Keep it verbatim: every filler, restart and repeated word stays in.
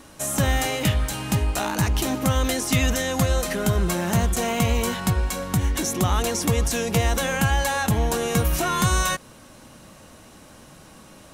Say, but I can promise you there will come a day. As long as we're together,